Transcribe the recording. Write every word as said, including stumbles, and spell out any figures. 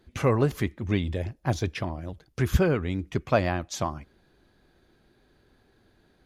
prolific reader as a child, preferring to play outside.